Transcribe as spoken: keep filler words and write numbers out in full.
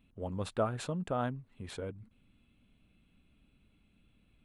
"One must die sometime," he said.